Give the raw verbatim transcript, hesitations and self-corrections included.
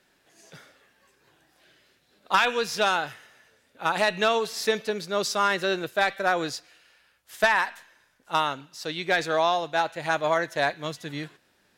I was, uh, I had no symptoms, no signs other than the fact that I was fat. Um, so you guys are all about to have a heart attack, most of you.